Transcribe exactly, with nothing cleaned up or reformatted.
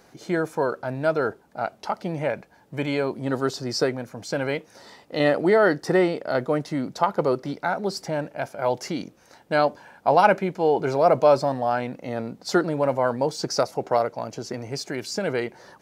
here for another uh, Talking Head Video University segment from Synovate. And we are today uh, going to talk about the Atlas ten F L T. Now, a lot of people, there's a lot of buzz online, and certainly one of our most successful product launches in the history of Synovate